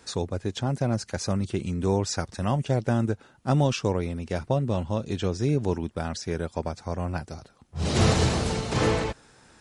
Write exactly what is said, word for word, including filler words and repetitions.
صحبت چند تن از کسانی که این دور ثبت نام کردند، اما شورای نگهبان به آنها اجازه ورود به عرصه رقابت‌ها را نداد.